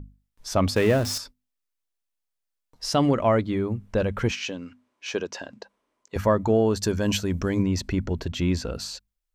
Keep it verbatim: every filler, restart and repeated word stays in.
Some say yes. Some would argue that a Christian should attend. If our goal is to eventually bring these people to Jesus,